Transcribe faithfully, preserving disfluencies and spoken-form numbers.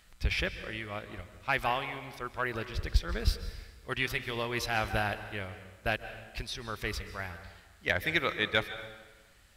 to ship? Are you, uh, you know, high volume third-party logistics service? Or do you think you'll always have that, you know, that consumer-facing brand? Yeah, I think it, it definitely,